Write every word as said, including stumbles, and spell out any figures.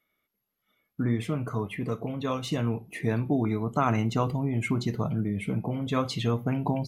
旅顺口区的公交线路全部由大连交通运输集团旅顺公交汽车分公